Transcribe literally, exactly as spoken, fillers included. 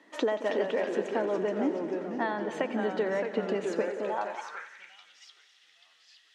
This letter addresses fellow women, and the second is directed to Swift Love.